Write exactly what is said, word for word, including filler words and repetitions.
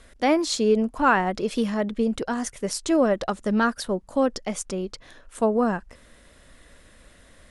Then she inquired if he had been to ask the steward of the Maxwell Court estate for work.